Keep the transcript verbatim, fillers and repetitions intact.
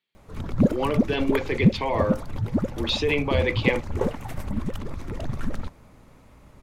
one of them with a guitar, were sitting by the camp.